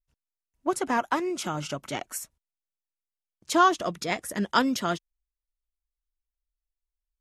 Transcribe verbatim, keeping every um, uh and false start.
What about uncharged objects? Charged objects and uncharged